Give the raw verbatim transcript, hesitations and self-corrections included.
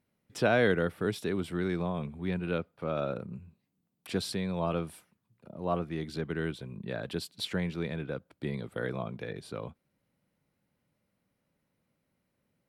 Tired. Our first day was really long. We ended up um, just seeing a lot of a lot of the exhibitors, and yeah, it just strangely ended up being a very long day. So